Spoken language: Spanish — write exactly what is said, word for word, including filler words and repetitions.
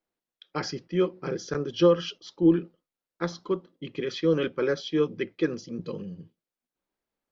Asistió al Saint George's School, Ascot y creció en el Palacio de Kensington.